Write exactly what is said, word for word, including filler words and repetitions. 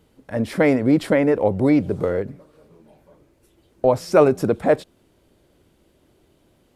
and train it, retrain it or breed the bird, or sell it to the pet shop.